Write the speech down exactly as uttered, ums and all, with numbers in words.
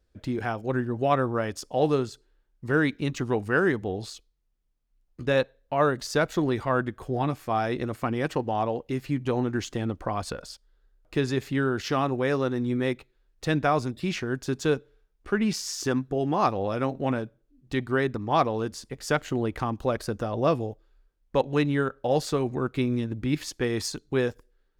do you have? What are your water rights? All those very integral variables that are exceptionally hard to quantify in a financial model if you don't understand the process. Because if you're Sean Whalen and you make ten thousand t-shirts, it's a pretty simple model. I don't want to degrade the model. It's exceptionally complex at that level. But when you're also working in the beef space with